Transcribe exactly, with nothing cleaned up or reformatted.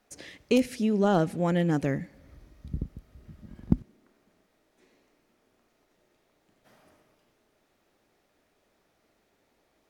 if you love one another.